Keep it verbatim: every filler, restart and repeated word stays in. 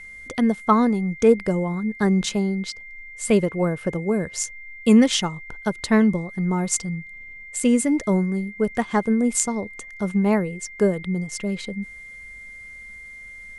and the fawning did go on unchanged, save it were for the worse, in the shop of Turnbull and Marston, seasoned only with the heavenly salt of Mary's good ministration.